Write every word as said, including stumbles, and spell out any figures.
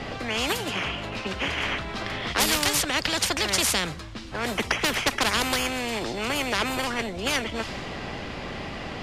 الو سمعك. لا تفضل ابتسام. عندك شي قرعه المهم المهم نعمروها مزيان باش ما